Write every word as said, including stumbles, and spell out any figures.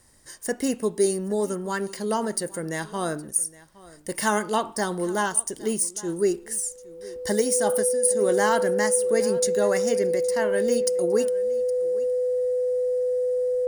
for people being more than one kilometre from their homes. The current lockdown will last at least two weeks. Police officers who allowed a mass wedding to go ahead in Beitar Illit a week